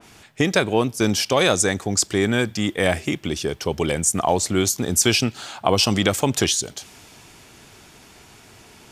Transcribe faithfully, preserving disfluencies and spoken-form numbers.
Hintergrund sind Steuersenkungspläne, die erhebliche Turbulenzen auslösten, inzwischen aber schon wieder vom Tisch sind.